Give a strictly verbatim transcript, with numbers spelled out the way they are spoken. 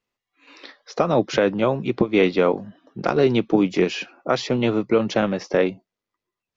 "Stanął przed nią i powiedział: „Dalej nie pójdziesz, aż się nie wyplączemy z tej."